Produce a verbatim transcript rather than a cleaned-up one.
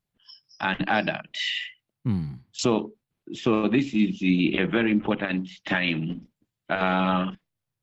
an adult. Mm. So, so this is a very important time. Uh,